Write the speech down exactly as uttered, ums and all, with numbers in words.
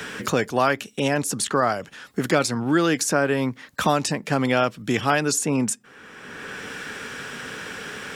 Click like and subscribe. We've got some really exciting content coming up behind the scenes.